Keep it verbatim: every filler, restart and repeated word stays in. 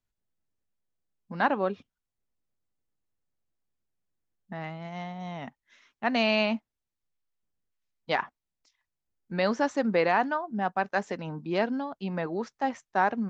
Un árbol. Eh, gané. Ya. Me usas en verano, me apartas en invierno y me gusta estar